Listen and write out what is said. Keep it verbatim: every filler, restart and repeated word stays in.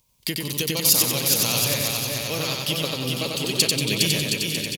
کہ کرتے پر سانبر زدہ ہے اور آپ کی پتنی پر تھوڑی چٹنی لگی ہے.